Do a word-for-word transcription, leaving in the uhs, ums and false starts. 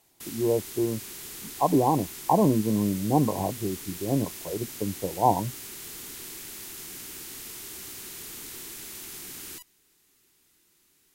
U S C. I'll be honest, I don't even remember how J T Daniels played. It's been so long.